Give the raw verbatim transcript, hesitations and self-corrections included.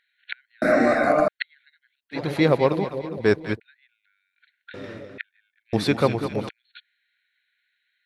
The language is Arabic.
حطيته فيها برضو بت... بت... موسيقى مت...